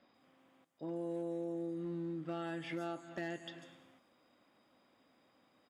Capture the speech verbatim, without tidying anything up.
Om Vajrapet